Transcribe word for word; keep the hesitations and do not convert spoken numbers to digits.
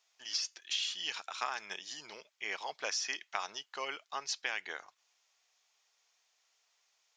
Shir-Ran Yinon est remplacé par Nicole Ansperger.